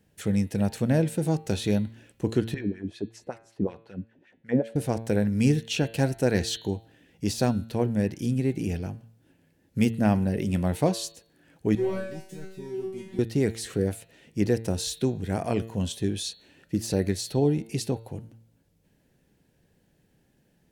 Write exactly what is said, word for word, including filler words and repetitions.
Från internationell författarscen på Kulturhuset Stadsteatern med författaren Mircea Cartarescu i samtal med Ingrid Elam. Mitt namn är Ingemar Fast och jag är litteratur- och bibliotekschef i detta stora allkonsthus vid Sergels torg i Stockholm.